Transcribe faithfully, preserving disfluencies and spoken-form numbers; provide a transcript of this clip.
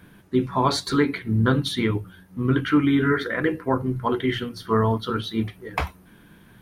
The apostolic nuncio, military leaders and important politicians were also received here.